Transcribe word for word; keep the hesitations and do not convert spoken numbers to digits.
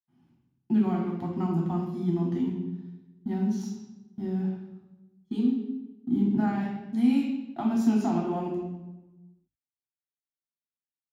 Nu har jag glömt bort namnet på han. J någonting. Jens. Uh, Jim? Jim? Nej. Nej. Ja men sen samma, det var något